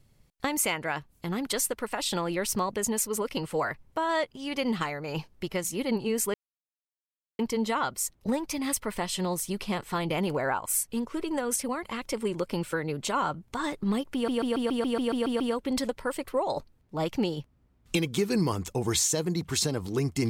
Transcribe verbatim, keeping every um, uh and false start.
I'm Sandra, and I'm just the professional your small business was looking for. But you didn't hire me because you didn't use LinkedIn Jobs. LinkedIn has professionals you can't find anywhere else, including those who aren't actively looking for a new job, but might be open to the perfect role, like me. In a given month, over seventy percent of LinkedIn